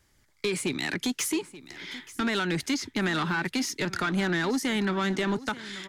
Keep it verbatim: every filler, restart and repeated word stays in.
Esimerkiksi. No meillä on Yhtis ja meillä on Härkis, jotka on hienoja uusia innovointia, mutta